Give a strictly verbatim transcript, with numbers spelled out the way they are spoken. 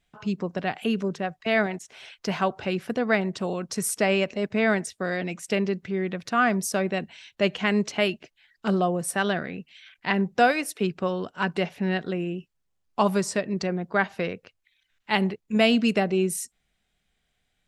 people that are able to have parents to help pay for the rent or to stay at their parents for an extended period of time so that they can take a lower salary. And those people are definitely of a certain demographic. And maybe that is